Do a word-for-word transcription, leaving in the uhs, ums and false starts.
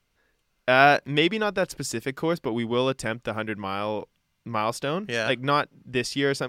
Uh, maybe not that specific course, but we will attempt the hundred mile milestone. Yeah. Like not this year,